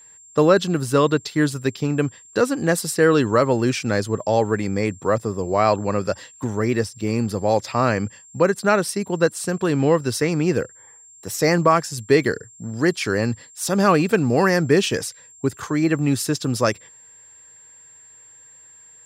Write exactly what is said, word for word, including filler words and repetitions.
The Legend of Zelda Tears of the Kingdom doesn't necessarily revolutionize what already made Breath of the Wild one of the greatest games of all time, but it's not a sequel that's simply more of the same either. The sandbox is bigger, richer, and somehow even more ambitious, with creative new systems like